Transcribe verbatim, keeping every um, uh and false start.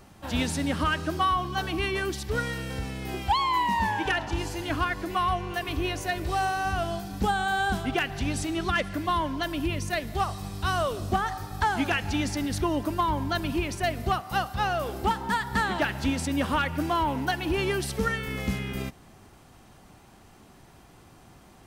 Jesus in your heart, come on, let me hear you scream. You got Jesus in your heart, come on, let me hear you say whoa, whoa. You got Jesus in your life, come on, let me hear you say whoa, oh, what, oh. You got Jesus in your school, come on, let me hear you say whoa, oh, oh, what, oh, oh. You got Jesus in your heart, come on, let me hear you scream.